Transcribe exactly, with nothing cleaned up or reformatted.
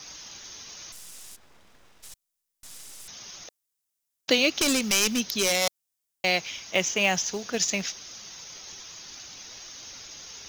Tem aquele meme que é, é, é sem açúcar, sem